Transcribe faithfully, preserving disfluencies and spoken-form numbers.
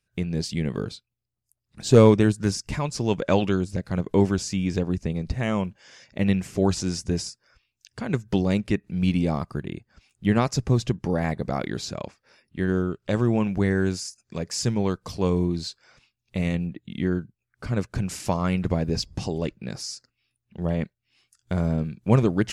in this universe. So there's this council of elders that kind of oversees everything in town and enforces this kind of blanket mediocrity. You're not supposed to brag about yourself. You're everyone wears like similar clothes, and you're kind of confined by this politeness, right? Um, one of the rich